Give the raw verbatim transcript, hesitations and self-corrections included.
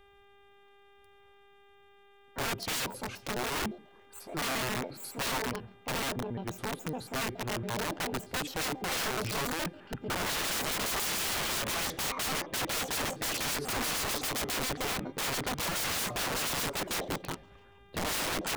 Получается, что мы с вами природными ресурсами, своей природой обеспечиваем нашу жизнь и